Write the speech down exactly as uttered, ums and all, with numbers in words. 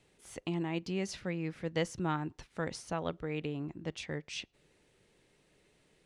and ideas for you for this month for celebrating the church.